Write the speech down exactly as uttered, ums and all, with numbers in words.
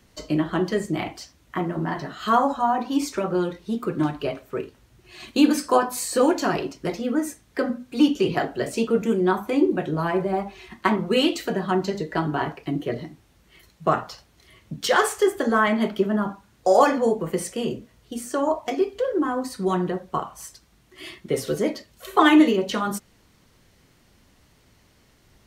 in a hunter's net, and no matter how hard he struggled, he could not get free. He was caught so tight that he was completely helpless. He could do nothing but lie there and wait for the hunter to come back and kill him. But just as the lion had given up all hope of escape, he saw a little mouse wander past. This was it, finally a chance